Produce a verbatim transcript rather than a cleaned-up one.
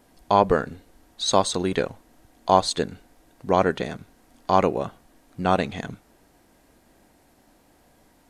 Auburn, Sausalito, Austin, Rotterdam, Ottawa, Nottingham.